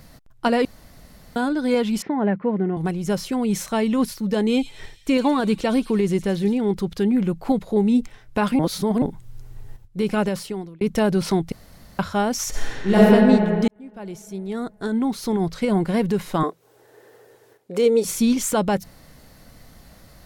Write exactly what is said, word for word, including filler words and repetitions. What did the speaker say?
À la réagissant à l'accord de normalisation israélo-soudanais, Téhéran a déclaré que les États-Unis ont obtenu le compromis par une son dégradation de l'état de santé. La famille du détenu palestinien annonce son entrée en grève de faim. Des missiles s'abattent